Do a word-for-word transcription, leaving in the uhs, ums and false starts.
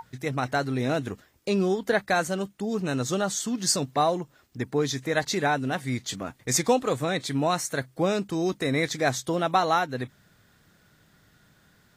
de ter matado Leandro em outra casa noturna na zona sul de São Paulo, depois de ter atirado na vítima. Esse comprovante mostra quanto o tenente gastou na balada.